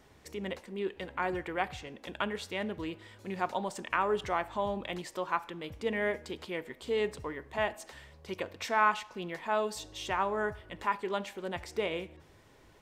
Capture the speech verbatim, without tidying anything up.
sixty minute commute in either direction. And understandably, when you have almost an hour's drive home and you still have to make dinner, take care of your kids or your pets, take out the trash, clean your house, shower, and pack your lunch for the next day,